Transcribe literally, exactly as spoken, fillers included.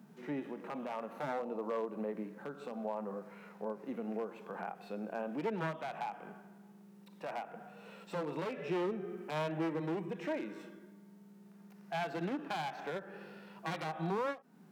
trees would come down and fall into the road and maybe hurt someone, or, or even worse, perhaps. And, and we didn't want that happen to happen. So it was late June, and we removed the trees. As a new pastor, I got more